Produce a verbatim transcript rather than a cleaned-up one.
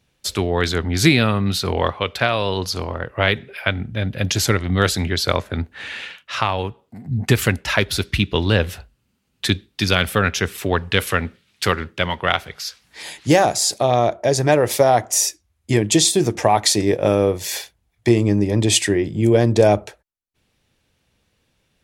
stores or museums or hotels, or right, and, and and just sort of immersing yourself in how different types of people live to design furniture for different sort of demographics. Yes, uh, as a matter of fact, you know, just through the proxy of being in the industry, you end up